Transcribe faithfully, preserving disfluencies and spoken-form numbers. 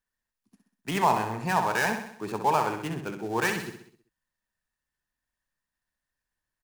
Viimane on hea variant, kui sa pole veel kindel, kuhu reisid.